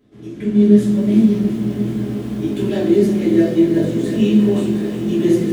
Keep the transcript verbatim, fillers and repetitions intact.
Y tú vives con ella, y tú la ves que ella atiende a sus hijos, y ves que